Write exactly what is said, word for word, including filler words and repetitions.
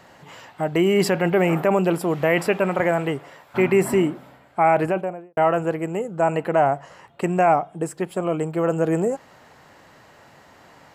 D set అంటే మీకు ఇంతకుముందు తెలుసు డైట్ సెట్ అంటారు కదండి, టీటీసీ ఆ రిజల్ట్ అనేది రావడం జరిగింది. దాన్ని ఇక్కడ కింద డిస్క్రిప్షన్లో లింక్ ఇవ్వడం జరిగింది.